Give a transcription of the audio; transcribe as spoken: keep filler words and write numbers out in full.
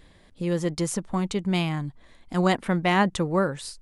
He was a disappointed man and went from bad to worse.